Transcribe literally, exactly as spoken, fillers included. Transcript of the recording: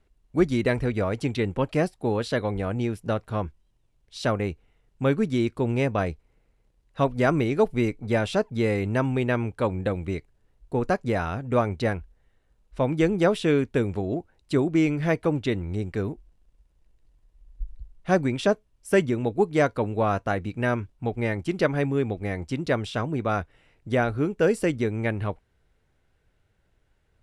Quý vị đang theo dõi chương trình podcast của Sài Gòn Nhỏ News chấm com. Sau đây, mời quý vị cùng nghe bài Học giả Mỹ gốc Việt và sách về năm mươi năm cộng đồng Việt của tác giả Đoan Trang. Phỏng vấn giáo sư Tường Vũ, chủ biên hai công trình nghiên cứu. Hai quyển sách Xây dựng một quốc gia Cộng hòa tại Việt Nam một nghìn chín trăm hai mươi đến một nghìn chín trăm sáu mươi ba và Hướng tới xây dựng ngành học